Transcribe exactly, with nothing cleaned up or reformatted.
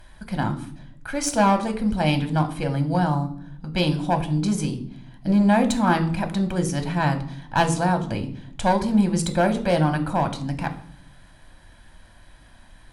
Quick enough, Chris loudly complained of not feeling well, of being hot and dizzy, and in no time Captain Blizzard had, as loudly, told him he was to go to bed on a cot in the cap-